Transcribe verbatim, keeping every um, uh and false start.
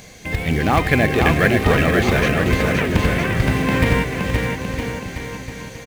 And you're now connected and ready for another session.